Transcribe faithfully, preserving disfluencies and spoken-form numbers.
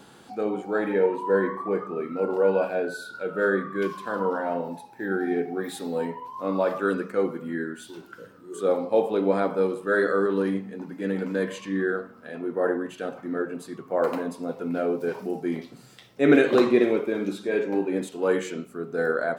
those radios very quickly. Motorola has a very good turnaround period recently, unlike during the COVID years. Okay. So hopefully we'll have those very early in the beginning of next year, and we've already reached out to the emergency departments and let them know that we'll be imminently getting with them to schedule the installation for their